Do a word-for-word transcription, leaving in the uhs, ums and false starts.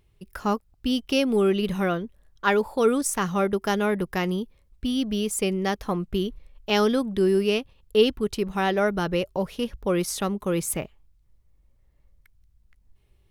শিক্ষক P K Muraleedharan আৰু সৰু চাহৰ দোকানৰ দোকানী পি বি চিন্নাথম্পী এওঁলোক দুয়োয়ে এই পুথিভঁৰালৰ বাবে অশেষ পৰিশ্ৰম কৰিছে।